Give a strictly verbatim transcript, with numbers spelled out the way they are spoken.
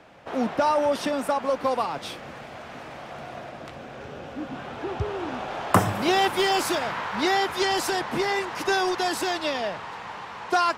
Udało się zablokować. Nie wierzę, nie wierzę, piękne uderzenie. Tak